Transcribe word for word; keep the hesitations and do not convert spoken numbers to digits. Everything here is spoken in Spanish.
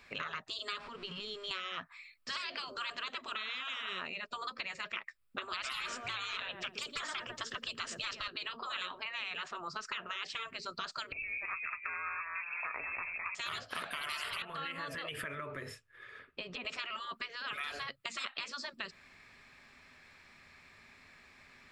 la latina, curvilínea. Entonces, durante una temporada era todo el mundo quería ser crack. Vamos a hacer chaquitas, chaquitas, chaquitas. Y hasta vino con el auge de las famosas Kardashian, que son todas curvilíneas. Como deja Jennifer López. Jennifer López, eso, eso se empezó